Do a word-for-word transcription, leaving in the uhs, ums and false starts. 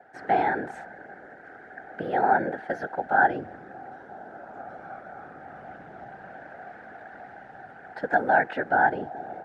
spans beyond the physical body to the larger body.